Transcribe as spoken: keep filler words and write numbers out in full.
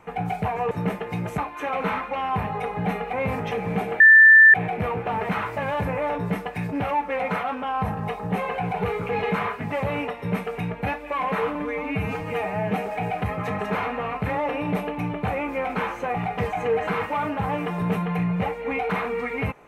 I'll tell you why, can't you? Nobody earning, no big amount, working every day before the weekend. To spend our day singing the same. This is the one night that we can breathe.